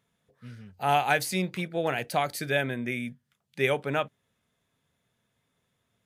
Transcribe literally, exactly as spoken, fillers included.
Mm-hmm. Uh, I've seen people when I talk to them and they, they open up,